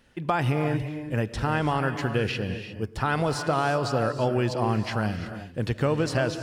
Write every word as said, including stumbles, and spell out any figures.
Made by hand in a time-honored tradition with timeless styles that are always on trend. And Tecovas has